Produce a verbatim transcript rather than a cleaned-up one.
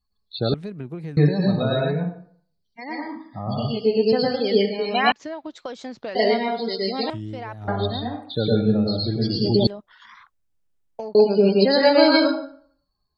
चल फिर बिल्कुल खेलते हैं, मजा आएगा। हाँ मैं आपसे ना कुछ क्वेश्चंस पहले मैं पूछ लेती हूँ ना, फिर आप पूछना। चलो ओके चलो